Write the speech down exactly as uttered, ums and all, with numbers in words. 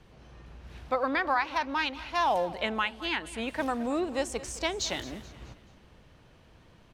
But remember, I have mine held in my hand, so you can remove this extension